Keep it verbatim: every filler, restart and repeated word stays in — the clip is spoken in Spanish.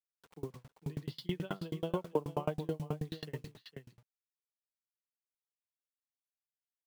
dirigida de nuevo por Mario Monicelli.